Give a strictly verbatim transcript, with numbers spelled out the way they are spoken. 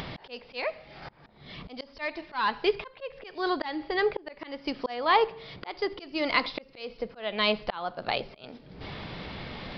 cupcakes here. And just start to frost. These cupcakes get a little dense in them because they're kind of souffle-like. That just gives you an extra space to put a nice dollop of icing.